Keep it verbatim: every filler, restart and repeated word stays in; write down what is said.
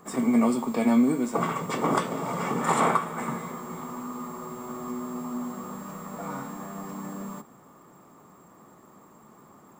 Sie hätten genauso gut deine Amöbe sein.